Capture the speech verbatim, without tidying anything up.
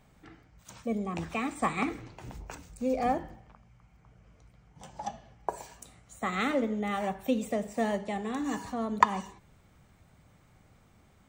Mình làm cá sả với ớt. Sả Linh là phi sơ sơ cho nó thơm thôi.